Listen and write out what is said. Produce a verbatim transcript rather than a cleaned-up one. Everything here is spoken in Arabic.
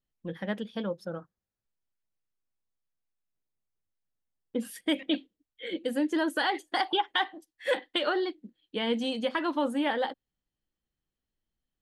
من الحاجات الحلوة بصراحة. ازاي؟ اذا انت لو سألت اي حد هيقول لك يعني دي دي حاجة فظيعة. لا